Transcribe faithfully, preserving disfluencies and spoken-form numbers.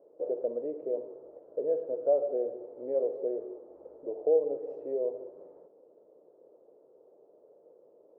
В этом лике, конечно, каждый в меру своих духовных сил